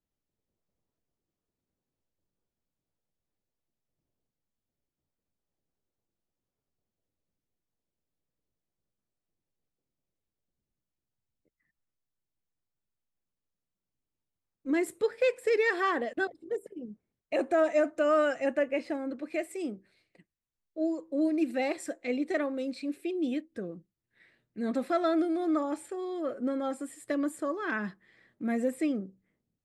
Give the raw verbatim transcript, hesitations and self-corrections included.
Mas por que que seria rara? Não, tipo assim, eu tô, eu tô, eu tô questionando porque assim, o, o universo é literalmente infinito. Não tô falando no nosso, no nosso sistema solar, mas assim.